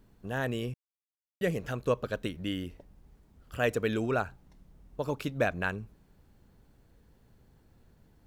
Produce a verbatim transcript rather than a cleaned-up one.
หน้านี้ยังเห็นทำตัวปกติดีใครจะไปรู้ล่ะว่าเขาคิดแบบนั้น